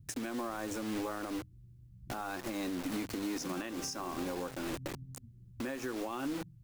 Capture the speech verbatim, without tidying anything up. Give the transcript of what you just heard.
memorize them, learn them, uh, and you can use them on any song. They'll work on anything. Measure one